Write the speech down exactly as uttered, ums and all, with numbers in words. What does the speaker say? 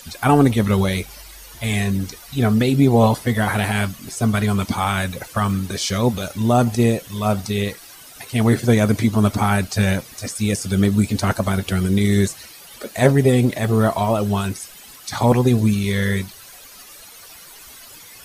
I don't want to give it away. And, you know, maybe we'll figure out how to have somebody on the pod from the show, but loved it, loved it. I can't wait for the other people on the pod to, to see it so that maybe we can talk about it during the news. But Everything, Everywhere, All at Once, totally weird.